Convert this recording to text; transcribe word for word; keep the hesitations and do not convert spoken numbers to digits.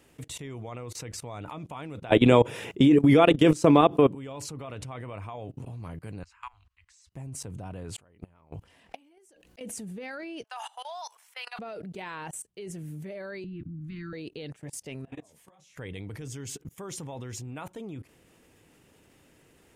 two one oh six one. I'm fine with that. You know, we got to give some up, but we also got to talk about how, oh my goodness, how expensive that is right now. It is. It's very, the whole thing about gas is very, very interesting. It's frustrating because there's, first of all, there's nothing you can